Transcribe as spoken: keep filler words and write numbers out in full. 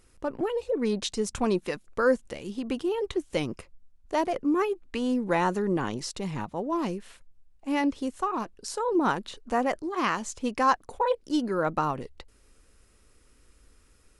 But when he reached his twenty-fifth birthday, he began to think that it might be rather nice to have a wife. And he thought so much that at last he got quite eager about it.